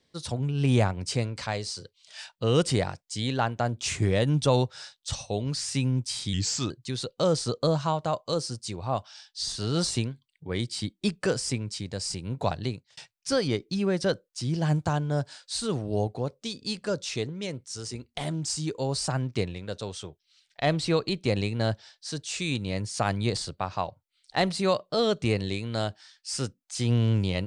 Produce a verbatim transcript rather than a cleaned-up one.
是从两千开始，而且啊，吉兰丹全州从星期四，就是二十二号到二十九号实行为期一个星期的行管令。这也意味着吉兰丹呢是我国第一个全面执行 M C O 三点零 的州属。M C O 一点零 呢是去年三月十八号， M C O 二点零 呢是今年